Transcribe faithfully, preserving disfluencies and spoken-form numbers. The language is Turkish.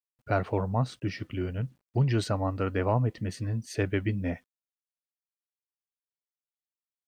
Performans düşüklüğünün bunca zamandır devam etmesinin sebebi ne?